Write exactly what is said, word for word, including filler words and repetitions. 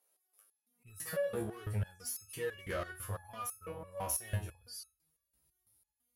He is currently working as a security guard for a hospital in Los Angeles.